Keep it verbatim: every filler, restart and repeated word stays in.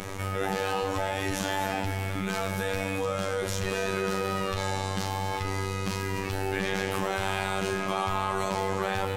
realizing nothing works better. In a crowded bar, all wrapped